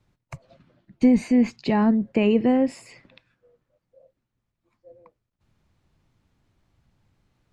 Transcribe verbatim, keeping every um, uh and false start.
This is John Davis.